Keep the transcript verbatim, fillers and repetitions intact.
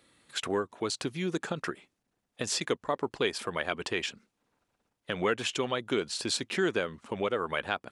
Next work was to view the country and seek a proper place for my habitation, and where to stow my goods to secure them from whatever might happen.